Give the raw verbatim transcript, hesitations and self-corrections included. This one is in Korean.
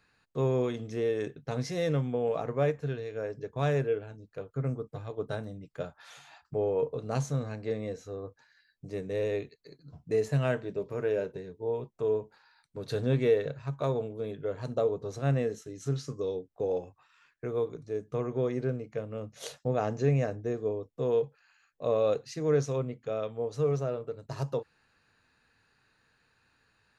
또 이제 당시에는 뭐 아르바이트를 해가 이제 과외를 하니까 그런 것도 하고 다니니까 뭐 낯선 환경에서 이제 내 내 생활비도 벌어야 되고 또 뭐 저녁에 학과 공부를 한다고 도서관에서 있을 수도 없고 그리고 이제 돌고 이러니까는 뭔가 안정이 안 되고 또 어 시골에서 오니까 뭐 서울 사람들은 다